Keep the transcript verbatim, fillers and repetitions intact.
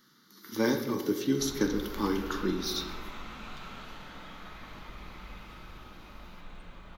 that of the few scattered pine trees.